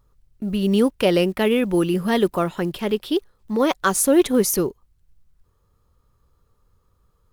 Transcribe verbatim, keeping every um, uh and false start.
বিনিয়োগ কেলেংকাৰিৰ বলি হোৱা লোকৰ সংখ্যা দেখি মই আচৰিত হৈছোঁ।